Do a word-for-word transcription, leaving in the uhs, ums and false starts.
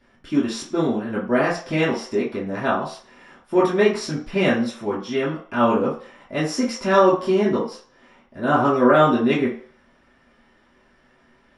put a spoon and a brass candlestick in the house, for to make some pens for Jim out of, and six tallow candles. And I hung around the nigger